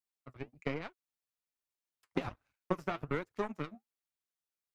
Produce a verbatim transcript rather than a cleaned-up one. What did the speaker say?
Ikea. Ja, wat is daar gebeurd? Klanten